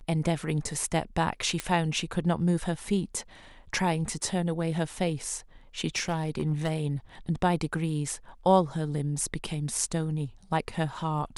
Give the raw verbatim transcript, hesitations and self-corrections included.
Endeavouring to step back, she found she could not move her feet. Trying to turn away her face, she tried in vain, and by degrees all her limbs became stony, like her heart.